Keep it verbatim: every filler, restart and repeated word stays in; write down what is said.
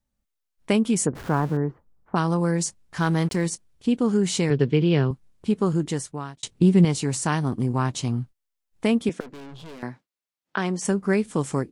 Thank you subscribers, followers, commenters, people who share the video, people who just watch, even as you're silently watching. Thank you for being here. I am so grateful for